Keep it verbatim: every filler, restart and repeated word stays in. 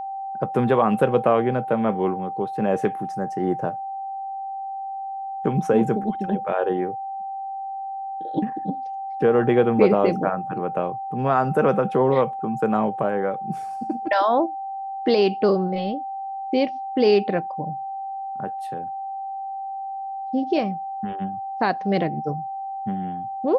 अब तुम जब आंसर बताओगे ना तब मैं बोलूंगा क्वेश्चन ऐसे पूछना चाहिए था। तुम सही से पूछ नहीं पा रही हो। चलो ठीक है, तुम फिर बताओ से इसका बोल। आंसर बताओ, तुम आंसर बताओ, छोड़ो अब तुमसे ना हो पाएगा। नौ प्लेटों में सिर्फ प्लेट रखो। अच्छा। ठीक है। हम्म। साथ में रख दो। हम्म। हम्म?